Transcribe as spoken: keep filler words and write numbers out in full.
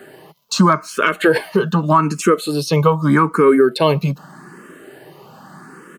two episodes after one to two episodes of Sengoku Yoko, you were telling people